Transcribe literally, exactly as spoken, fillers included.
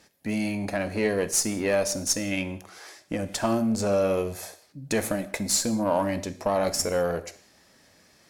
being kind of here at C E S and seeing, you know, tons of different consumer-oriented products that are